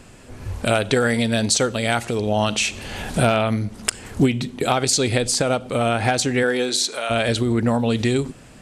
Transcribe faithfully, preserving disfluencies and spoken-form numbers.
uh, during and then certainly after the launch. Um, we obviously had set up uh, hazard areas uh, as we would normally do.